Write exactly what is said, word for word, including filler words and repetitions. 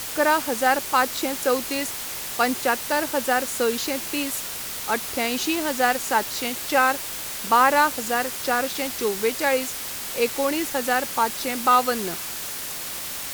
इकरा हजार पांचशें चवतीस, पंच्यात्तर हजार सयशें तीस, अठ्ठ्यांयशीं हजार सातशें चार, बारा हजार चारशें चोव्वेचाळीस, एकोणीस हजार पांचशें बावन्न.